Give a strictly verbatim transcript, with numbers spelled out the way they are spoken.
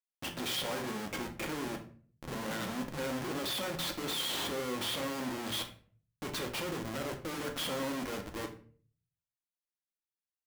deciding to kill the man. And in a sense, this uh, sound is, it's a sort of metaphoric sound of the